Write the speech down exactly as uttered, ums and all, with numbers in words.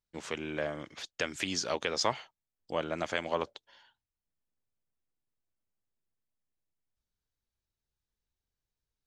وفي ال- في التنفيذ او كده، صح ولا انا فاهم غلط؟